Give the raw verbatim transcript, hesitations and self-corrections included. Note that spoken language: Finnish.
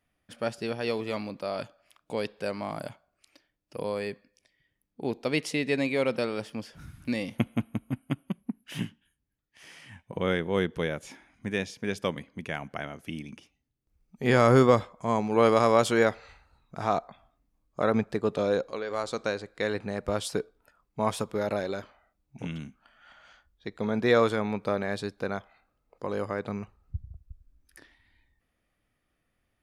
Päästiin vähän jousiammuntaa koittelemaan ja toi uutta vitsiä tietenkin odotellessa, mutta niin. Oi voi pojat. Mites, mites Tomi, mikä on päivän fiilinki? Ihan hyvä. Aamulla oli vähän väsyjä. Vähän harmitti, kun toi oli vähän sateiset kelit, niin ei päästy maassa pyöräilemään. Mm. Sitten kun mentiin jousiammuntaan, niin ei sitten enää paljon haitannut.